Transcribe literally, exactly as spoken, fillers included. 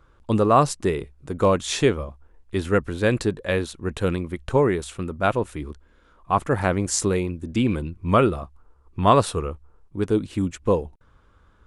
On the last day, the god Shiva is represented as returning victorious from the battlefield after having slain the demon Malla, Malasura, with a huge bow.